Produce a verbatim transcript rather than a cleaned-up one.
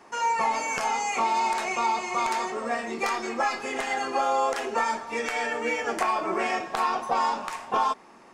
Rocking and rolling, rocking and we're the Barbara and Papa.